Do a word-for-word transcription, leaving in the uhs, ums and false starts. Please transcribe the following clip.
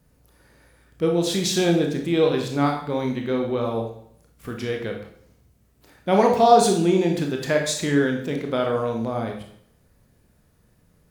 But we'll see soon that the deal is not going to go well for Jacob. Now I want to pause and lean into the text here and think about our own lives.